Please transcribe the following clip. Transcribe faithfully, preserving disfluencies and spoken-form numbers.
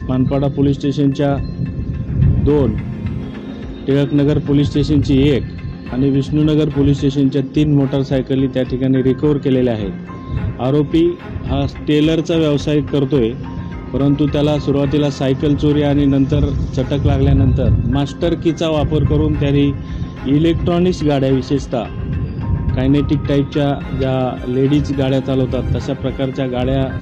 Manpada police स्टेशनच्या दोन, Tilaknagar police स्टेशनची एक आणि विष्णुनगर पोलीस स्टेशनच्या तीन मोटारसायकली त्या ठिकाणी रिकव्हर केलेल्या आहेत। आरोपी हा टेलरचा व्यवसाय करतोय, परंतु त्याला सुरुवातीला सायकल चोरी आणि नंतर चटक लागल्यानंतर मास्टर कीचा वापर करून त्यांनी इलेक्ट्रॉनिक्स गाड्या, विशेषतः कायनेटिक टाईपच्या ज्या लेडीज गाड्या चालवतात तशा प्रकारच्या गाड्या